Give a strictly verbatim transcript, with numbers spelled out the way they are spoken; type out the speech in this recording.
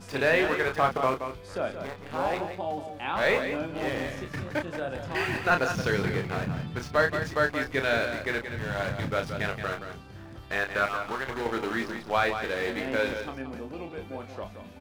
Today we're going to talk about... So, roll the poles out, right? No more yeah. than six inches at a time. Not necessarily getting high. But Sparky, Sparky's going to get up in your uh, do best can up front. And uh, we're going to go over the reasons why today, because... come in with a little bit more truck.